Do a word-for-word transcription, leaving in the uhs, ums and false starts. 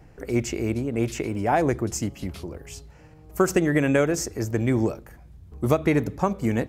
H eighty and H eighty i liquid C P U coolers. First thing you're going to notice is the new look. We've updated the pump unit